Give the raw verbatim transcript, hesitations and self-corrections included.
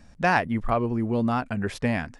That you probably will not understand.